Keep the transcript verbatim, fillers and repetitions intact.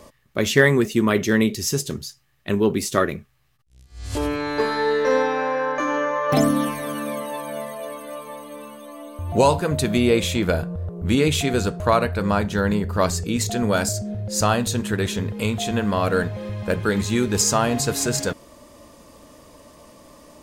by sharing with you my journey to systems, and we'll be starting. Welcome to V A Shiva. V A Shiva is a product of my journey across East and West, science and tradition, ancient and modern, that brings you the science of systems.